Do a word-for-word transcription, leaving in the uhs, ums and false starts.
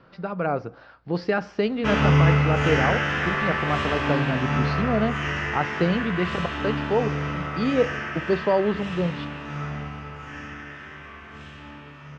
da brasa. Você acende nessa parte lateral, sim, a fumaça vai saindo ali por cima, né? Acende, deixa bastante fogo e o pessoal usa um gancho.